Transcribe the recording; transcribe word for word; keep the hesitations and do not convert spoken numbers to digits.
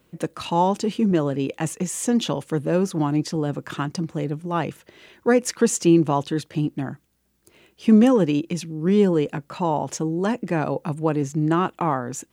the call to humility as essential for those wanting to live a contemplative life, writes Christine Walters-Paintner. Humility is really a call to let go of what is not ours